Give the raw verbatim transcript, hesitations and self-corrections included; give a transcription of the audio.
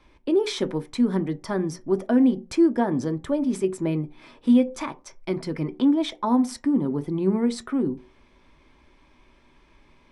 In a ship of two hundred tons with only two guns and twenty-six men, he attacked and took an English armed schooner with numerous crew.